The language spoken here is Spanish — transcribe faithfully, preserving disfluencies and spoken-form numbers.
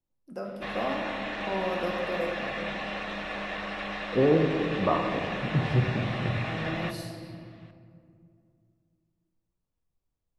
¿Donkey Kong o Doctor Eggman? El bajo. Vamos.